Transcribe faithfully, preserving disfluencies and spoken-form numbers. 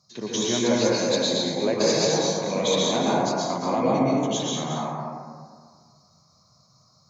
Instruccions extenses i complexes relacionades amb l'àmbit professional.